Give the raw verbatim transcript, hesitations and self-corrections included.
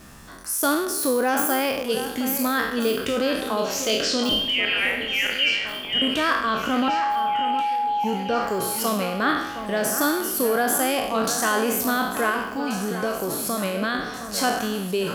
सन् सोह्र सय एकतिसमा इलेक्टोरेट अफ सेक्सोनी एउटा आक्रमण युद्धको समयमा र सन् सोह्र सय अठचालिसमा प्रागको युद्धको समयमा क्षति